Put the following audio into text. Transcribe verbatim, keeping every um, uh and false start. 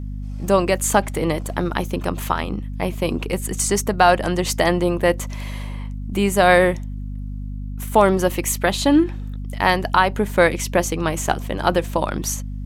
don't get sucked in it. I'm, I think I'm fine. I think it's it's just about understanding that these are forms of expression, and I prefer expressing myself in other forms.